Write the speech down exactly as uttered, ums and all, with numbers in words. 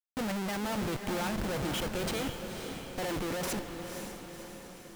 મહિનામાં મૃત્યુઆંક વધી શકે છે, પરંતુ રસી